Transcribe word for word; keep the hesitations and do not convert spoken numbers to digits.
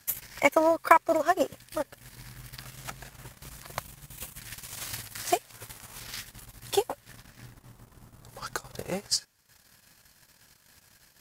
It's a little crop little Huggy. Look. See? Cute. Oh my God, it is.